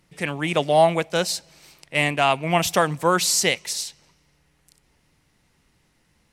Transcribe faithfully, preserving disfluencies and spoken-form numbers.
You can read along with us. And uh, we want to start in verse six.